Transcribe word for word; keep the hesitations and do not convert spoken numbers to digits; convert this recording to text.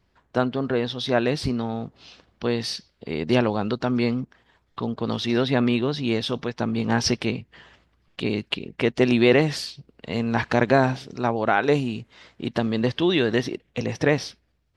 tanto en redes sociales, sino pues eh, dialogando también con conocidos y amigos y eso pues también hace que, que, que, que te liberes en las cargas laborales y, y también de estudio, es decir, el estrés.